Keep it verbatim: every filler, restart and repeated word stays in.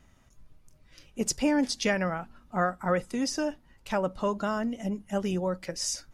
Its parent genera are "Arethusa", "Calopogon", and "Eleorchus".